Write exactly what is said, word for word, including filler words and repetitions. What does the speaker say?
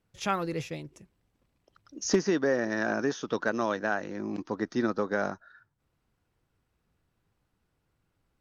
Ciano di recente. Sì, sì, beh, adesso tocca a noi, dai, un pochettino tocca...